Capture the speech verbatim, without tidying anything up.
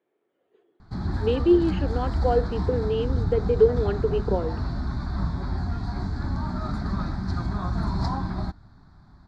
Maybe he should not call people names that they don't want to be called.